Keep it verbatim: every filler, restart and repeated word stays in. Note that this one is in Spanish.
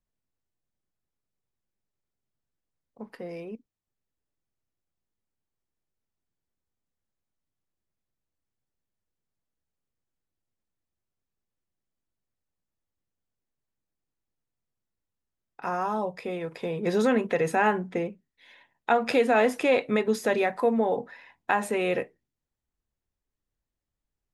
Ok. Ah, ok, ok. Eso suena interesante. Aunque sabes que me gustaría como hacer